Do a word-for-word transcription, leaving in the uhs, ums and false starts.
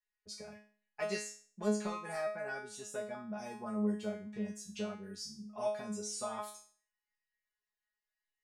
this guy. I just, once COVID happened, I was just like, I'm, I want to wear jogging pants and joggers and all kinds of soft